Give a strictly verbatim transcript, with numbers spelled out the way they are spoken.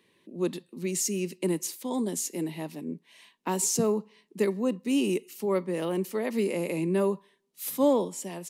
would receive in its fullness in heaven. Uh, so there would be for Bill and for every A A no full satisfaction.